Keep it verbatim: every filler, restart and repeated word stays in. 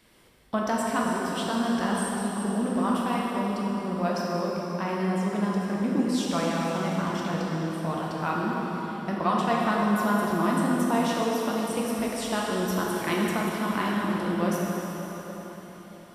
Und das kam so zustande, dass die Kommune Braunschweig und die Kommune Wolfsburg eine sogenannte Vergnügungssteuer von der Veranstalterin gefordert haben. In Braunschweig fanden zwanzig neunzehn zwei Shows von den Sixpacks statt und zwanzig einundzwanzig noch eine und in Wolfsburg